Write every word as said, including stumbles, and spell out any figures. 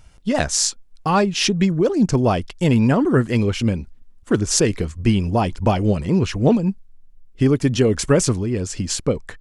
Yes, I should be willing to like any number of Englishmen for the sake of being liked by one Englishwoman. He looked at Joe expressively as he spoke.